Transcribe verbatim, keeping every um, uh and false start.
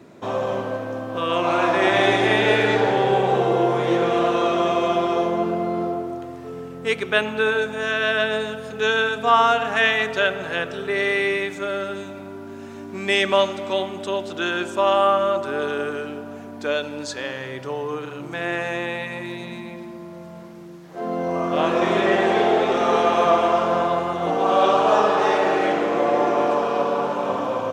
Ik ben de weg, de waarheid en het leven. Niemand komt tot de Vader, tenzij door mij. Halleluja, halleluja.